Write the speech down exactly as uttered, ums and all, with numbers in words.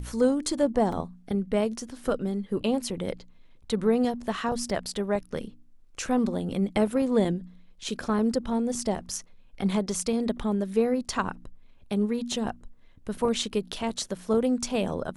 flew to the bell and begged the footman who answered it to bring up the house steps directly. Trembling in every limb, she climbed upon the steps and had to stand upon the very top and reach up before she could catch the floating tail of